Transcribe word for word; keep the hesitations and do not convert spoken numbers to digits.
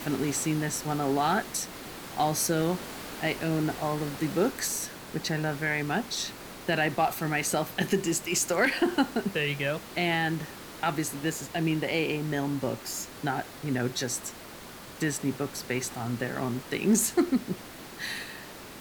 definitely seen this one a lot. Also, I own all of the books, which I love very much, that I bought for myself at the Disney store. There you go. And obviously this is, I mean, the A A. Milne books, not, you know, just Disney books based on their own things.